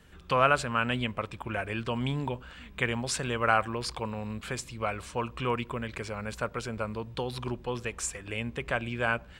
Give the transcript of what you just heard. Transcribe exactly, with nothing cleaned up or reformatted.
Toda la semana y en particular el domingo queremos celebrarlos con un festival folclórico en el que se van a estar presentando dos grupos de excelente calidad